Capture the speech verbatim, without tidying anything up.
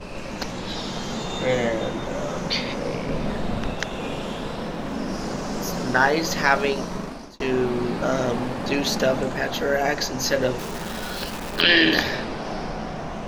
And okay, it's nice having to um, do stuff in Patrorax instead of